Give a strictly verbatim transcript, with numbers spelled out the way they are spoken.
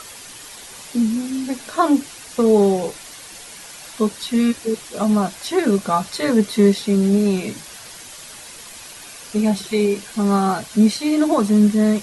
うん、で、関東と中部、あ、まあ、中部か。中部中心に、東かな。西の方全然